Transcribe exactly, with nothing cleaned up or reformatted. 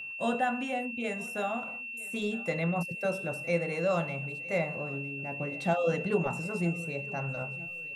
O también pienso, sí, tenemos estos, los edredones, ¿viste? O el acolchado de plumas, eso sí sigue estando.